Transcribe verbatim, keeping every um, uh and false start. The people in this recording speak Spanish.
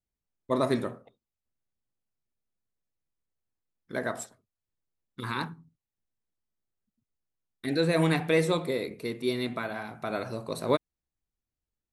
Portafiltro. La cápsula. Ajá. Entonces es un expreso que, que tiene para, para las dos cosas. Bueno,